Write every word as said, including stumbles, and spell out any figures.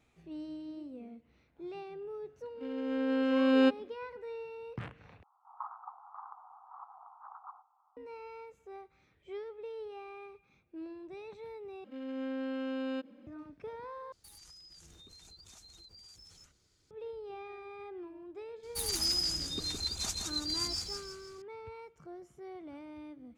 Fille, les moutons, j'allais garder. J'oubliais mon déjeuner. Encore. J'oubliais mon déjeuner. Un matin, maître se lève.